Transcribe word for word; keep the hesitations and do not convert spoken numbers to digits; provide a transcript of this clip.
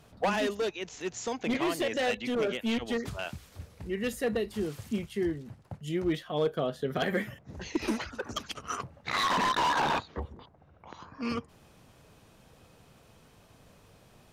Why? Look, it's it's something Kanye said. That you can get in trouble for that. You just said that to a future Jewish Holocaust survivor.